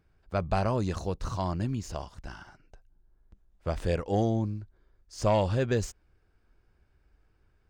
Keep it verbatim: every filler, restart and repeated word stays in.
و برای خود خانه می ساختند. و فرعون صاحب